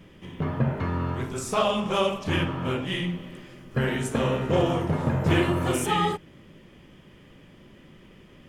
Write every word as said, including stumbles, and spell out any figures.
With the sound of Tiffany, praise the Lord, Tiffany.